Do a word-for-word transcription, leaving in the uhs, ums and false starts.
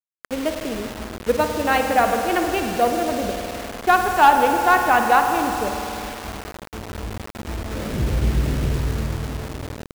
ಹೆಂಡತಿ ವಿಪಕ್ಷ ನಾಯಕರ ಬಗ್ಗೆ ನಮಗೆ ಗೌರವವಿದೆ. ಶಾಸಕ ರೇಣುಕಾಚಾರ್ಯ ಹೇಳಿಕೆ.